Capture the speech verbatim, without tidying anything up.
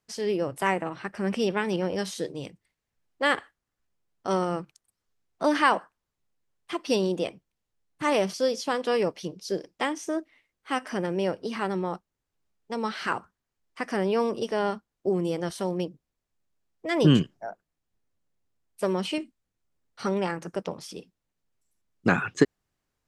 是有在的哦，它可能可以让你用一个十年。那呃，二号它便宜一点，它也是算作有品质，但是它可能没有一号那么那么好，它可能用一个五年的寿命。那你觉嗯，得怎么去衡量这个东西？那这